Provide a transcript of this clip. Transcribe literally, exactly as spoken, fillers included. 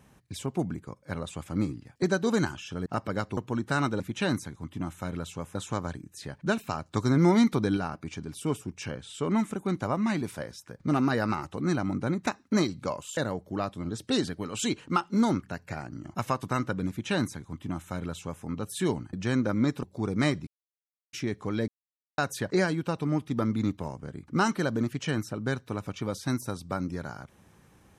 Il suo pubblico era la sua famiglia. E da dove nasce la apagato metropolitana dell'efficienza che continua a fare la sua, la sua avarizia? Dal fatto che nel momento dell'apice del suo successo non frequentava mai le feste, non ha mai amato né la mondanità né il gossip. Era oculato nelle spese, quello sì, ma non taccagno. Ha fatto tanta beneficenza che continua a fare la sua fondazione, leggenda metro cure mediche e colleghi e ha aiutato molti bambini poveri. Ma anche la beneficenza Alberto la faceva senza sbandierare.